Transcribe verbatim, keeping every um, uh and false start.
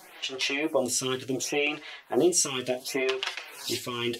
tube on the side of the machine, and inside that tube you find